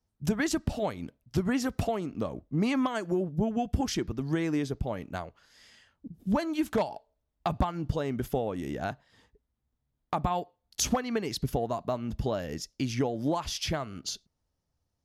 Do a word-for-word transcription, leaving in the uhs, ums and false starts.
There is a point. There is a point, though. Me and Mike will will will push it, but there really is a point now. When you've got a band playing before you, yeah, about twenty minutes before that band plays is your last chance